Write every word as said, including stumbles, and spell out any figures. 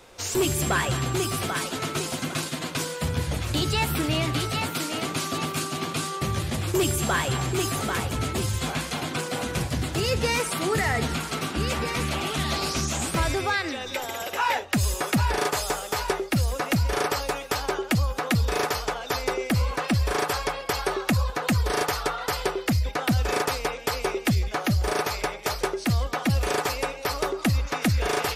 Mixed by, mixed by D J Sunil, D J Sunil. Mixed by, mixed by D J Suraj, D J Madhuban.